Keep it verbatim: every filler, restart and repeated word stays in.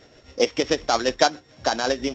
es que se establezcan canales de